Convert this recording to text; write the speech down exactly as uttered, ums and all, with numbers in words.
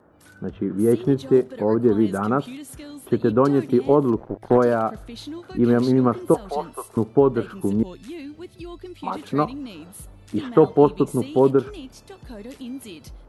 Znači, vijećnici, ovdje vi danas ćete donijeti odluku koja ima, ima sto posto podršku mačno i sto posto podršku